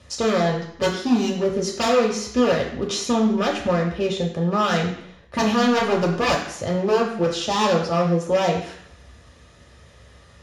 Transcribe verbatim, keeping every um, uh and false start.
stand that he, with his fiery spirit, which seemed much more impatient than mine, could hang over the books and live with shadows all his life.